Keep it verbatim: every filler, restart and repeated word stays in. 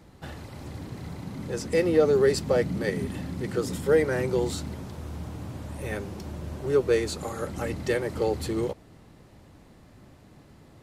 as any other race bike made, because the frame angles and wheelbase are identical to